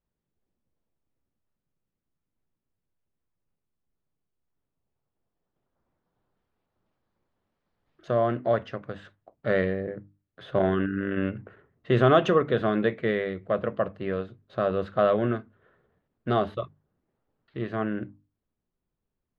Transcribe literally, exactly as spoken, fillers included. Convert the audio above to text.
Son ocho, pues, eh, son, sí, son ocho porque son de que cuatro partidos, o sea, dos cada uno. No, son, sí, son,